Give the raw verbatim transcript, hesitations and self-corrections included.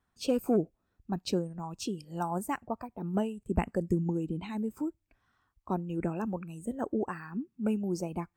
che phủ, mặt trời nó chỉ ló dạng qua các đám mây thì bạn cần từ mười đến hai mươi phút. Còn nếu đó là một ngày rất là u ám, mây mù dày đặc